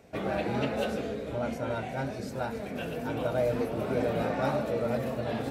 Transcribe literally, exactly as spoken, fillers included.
melaksanakan islah antara R W tujuh dan delapan kelurahan